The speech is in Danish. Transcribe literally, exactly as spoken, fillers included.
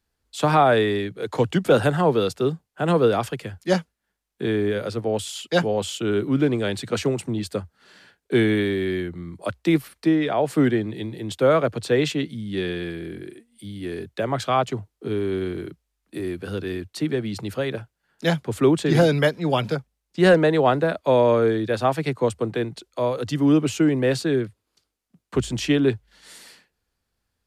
Så har øh, Kåre Dybvad, han har jo været afsted. Han har jo været i Afrika. Ja. Øh, altså vores, ja. vores øh, udlænding- og integrationsminister. Øh, og det, det affødte en, en, en større reportage i, øh, i øh, Danmarks Radio, øh, øh, hvad hedder det, T V-avisen i fredag, ja. På Flow T V. De havde en mand i Rwanda. De havde en mand i Rwanda, og øh, deres Afrika-korrespondent, og, og de var ude at besøge en masse potentielle